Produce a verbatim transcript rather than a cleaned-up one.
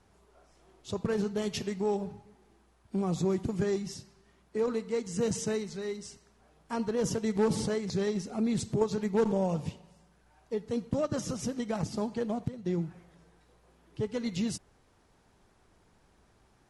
O senhor presidente ligou umas oito vezes, eu liguei dezesseis vezes, a Andressa ligou seis vezes, a minha esposa ligou nove. Ele tem toda essa ligação que ele não atendeu. O que, que ele disse?